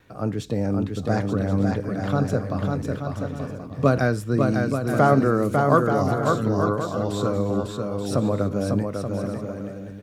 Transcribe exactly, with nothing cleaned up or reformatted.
understand, understand the background, background and concept behind it. Concept. But as the, but as the founder of Art Blocks, we're also somewhat of a